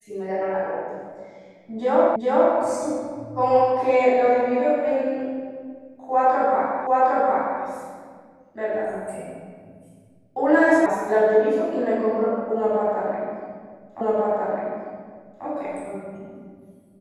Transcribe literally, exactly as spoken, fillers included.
si me dieron la cuenta. Yo, yo sí, como que lo divido en cuatro, pa- cuatro partes, ¿verdad? Ok. Una de esas la utilizo y me compro un apartamento, un apartamento. Ok. Ok.